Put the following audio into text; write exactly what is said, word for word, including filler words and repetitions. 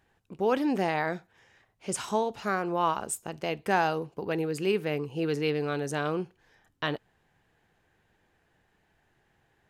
brought him there. His whole plan was that they'd go, but when he was leaving, he was leaving on his own. And